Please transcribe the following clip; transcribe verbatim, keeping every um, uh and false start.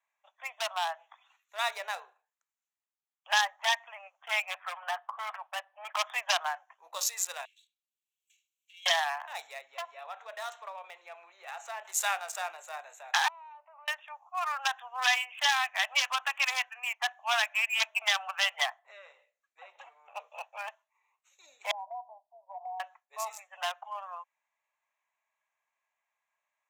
Switzerland. Raja now. Na Jacqueline Chege from Nakuru, but niko Switzerland. Uko Switzerland? Yeah. Ay, ay, ay, ay. Watu wa diaspora wameniamulia. Asante sana sana sana sana. Ah, tunashukuru na tufurahisha. Ni kota kile hetu ni takuwa gari ya kinya mudenya. Eh, thank you. Yeah, nako Switzerland. Nako Nakuru.